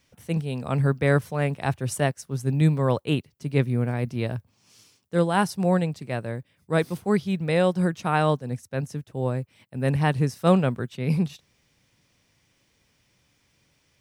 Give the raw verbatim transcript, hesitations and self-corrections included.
thinking on her bare flank after sex was the numeral eight, to give you an idea. Their last morning together, right before he'd mailed her child an expensive toy and then had his phone number changed,